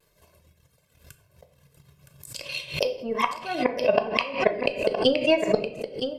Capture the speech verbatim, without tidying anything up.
If you haven't heard of the easiest way to eat